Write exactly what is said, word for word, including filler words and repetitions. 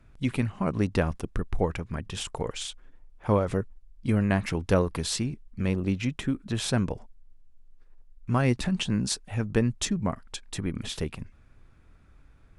You can hardly doubt the purport of my discourse. However, your natural delicacy may lead you to dissemble. My attentions have been too marked to be mistaken.